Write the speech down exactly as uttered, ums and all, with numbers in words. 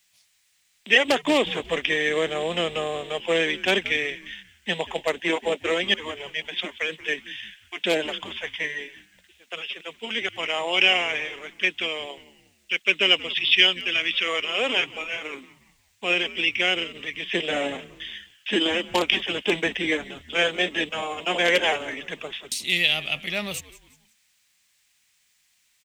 de ambas cosas, porque bueno, uno no, no puede evitar que hemos compartido cuatro años y bueno, a mí me sorprende muchas de las cosas que se están haciendo públicas. Por ahora eh, respeto, respeto la posición de la vicegobernadora de poder, poder explicar de qué se la... Se la, por qué se lo está investigando. Realmente no, no me agrada que esté pasando. Sí, apelamos